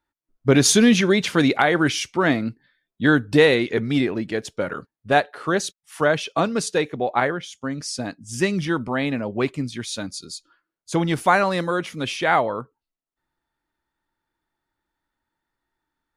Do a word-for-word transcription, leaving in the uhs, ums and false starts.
But as soon as you reach for the Irish Spring, your day immediately gets better. That crisp, fresh, unmistakable Irish Spring scent zings your brain and awakens your senses. So when you finally emerge from the shower,